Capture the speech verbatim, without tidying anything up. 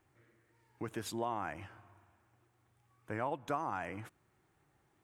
with this lie. They all die